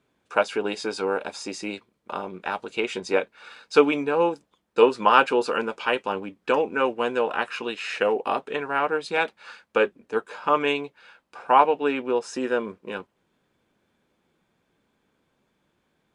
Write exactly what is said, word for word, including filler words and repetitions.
press releases or F C C um, applications yet. So we know those modules are in the pipeline. We don't know when they'll actually show up in routers yet, but they're coming. Probably we'll see them, you know,